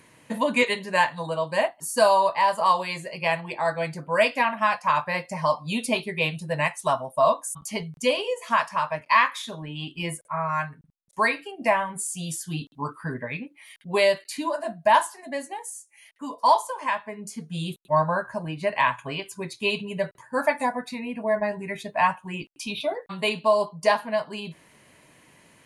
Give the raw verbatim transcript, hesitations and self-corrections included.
We'll get into that in a little bit. So as always, again, we are going to break down a hot topic to help you take your game to the next level, folks. Today's hot topic actually is on breaking down C-suite recruiting with two of the best in the business who also happen to be former collegiate athletes, which gave me the perfect opportunity to wear my leadership athlete t-shirt. They both definitely